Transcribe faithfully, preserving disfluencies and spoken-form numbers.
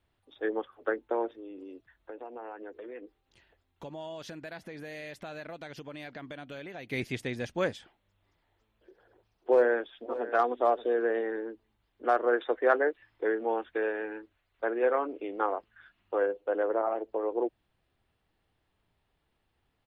seguimos contentos y pensando en el año que viene. ¿Cómo os enterasteis de esta derrota que suponía el campeonato de Liga y qué hicisteis después? Pues nos enteramos a base de las redes sociales, que vimos que perdieron y nada, pues celebrar por el grupo.